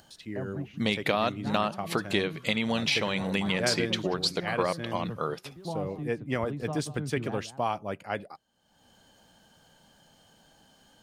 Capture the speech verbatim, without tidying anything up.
Here, may God not forgive anyone showing leniency towards the corrupt on earth. So, it, you know, at, at this particular spot, like I,